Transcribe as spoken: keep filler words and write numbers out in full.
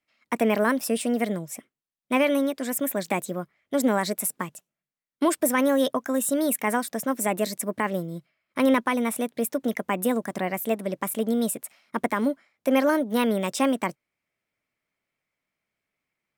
а Тамерлан все еще не вернулся. Наверное, нет уже смысла ждать его, нужно ложиться спать. Муж позвонил ей около семи и сказал, что снова задержится в управлении. Они напали на след преступника по делу, которое расследовали последний месяц, а потому Тамерлан днями и ночами торчал